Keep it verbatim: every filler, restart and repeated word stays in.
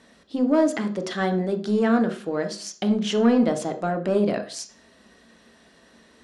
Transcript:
He was at the time in the Guiana forests and joined us at Barbados.